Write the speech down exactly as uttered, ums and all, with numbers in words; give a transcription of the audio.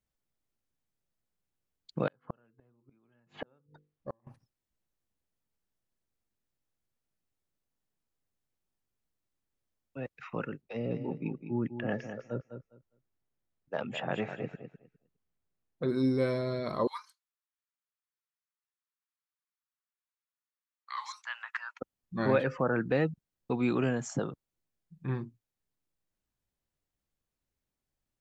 واقف ورا الباب وبيقول أنا السبب. اه. واقف ورا الباب وبيقول أنا السبب. لا مش عارف. الأول. استنى كده. ماشي. واقف ورا الباب وبيقول أنا السبب. مم.